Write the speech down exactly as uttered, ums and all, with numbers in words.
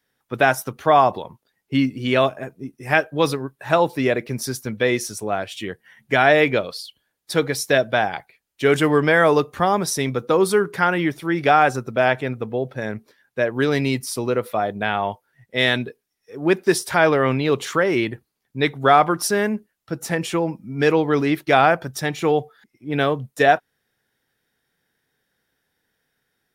but that's the problem. He he, he had, wasn't healthy at a consistent basis last year. Gallegos took a step back. Jojo Romero looked promising, but those are kind of your three guys at the back end of the bullpen that really need solidified now. And with this Tyler O'Neill trade, Nick Robertson, potential middle relief guy, potential, you know, depth.